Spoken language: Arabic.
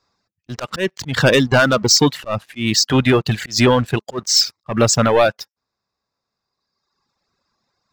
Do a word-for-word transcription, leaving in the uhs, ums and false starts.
التقيت ميخائيل دانا بالصدفة في استوديو تلفزيون في القدس قبل سنوات.